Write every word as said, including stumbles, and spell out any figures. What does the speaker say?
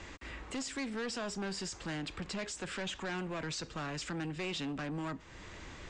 This reverse osmosis plant protects the fresh groundwater supplies from invasion by more